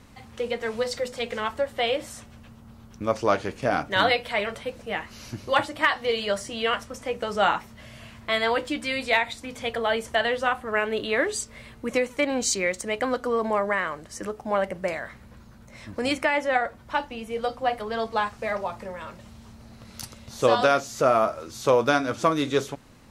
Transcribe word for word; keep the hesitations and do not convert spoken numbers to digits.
They get their whiskers taken off their face. Not like a cat. Not like a cat. You don't take, yeah. You watch the cat video, you'll see you're not supposed to take those off. And then what you do is you actually take a lot of these feathers off around the ears with your thinning shears to make them look a little more round, so they look more like a bear. When these guys are puppies, they look like a little black bear walking around. So, so that's, uh, so then if somebody just